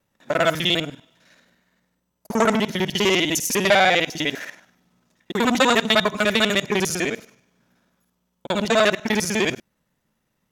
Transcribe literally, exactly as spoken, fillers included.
равнин, кормит людей, исцеляет их. И Он делает необыкновенный призыв. Он делает призыв.